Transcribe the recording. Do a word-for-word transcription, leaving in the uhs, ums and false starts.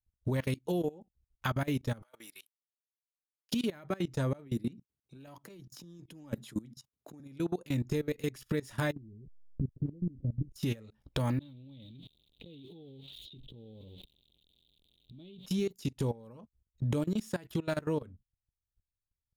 wek i o abaita ababiri. Ki i abaita ababiri loke icingi tung acuc kun ilubo Entebbe Express Highway i kilomita abicel ton angwen ka i o Chitoro. Ma itye Chitoro donyo i Circular Road.